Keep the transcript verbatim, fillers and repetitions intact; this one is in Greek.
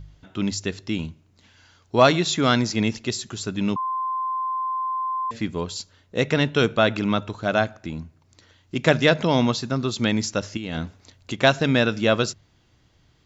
του νηστευτή. Ο Άγιος Ιωάννης γεννήθηκε στην Κωνσταντινούπολη. Έφηβος, έκανε το επάγγελμα του χαράκτη. Η καρδιά του όμως ήταν δοσμένη στα θεία και κάθε μέρα διάβαζε